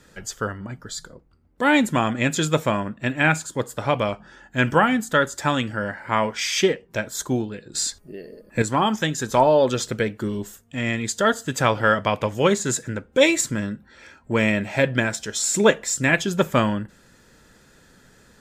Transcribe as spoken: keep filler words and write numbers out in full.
It's for a microscope. Brian's mom answers the phone and asks what's the hubba, and Brian starts telling her how shit that school is. Yeah. His mom thinks it's all just a big goof, and he starts to tell her about the voices in the basement when Headmaster Slick snatches the phone